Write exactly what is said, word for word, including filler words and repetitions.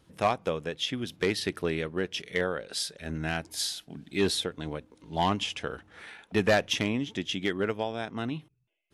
Thought, though, that she was basically a rich heiress, and that is certainly what launched her. Did that change? Did she get rid of all that money?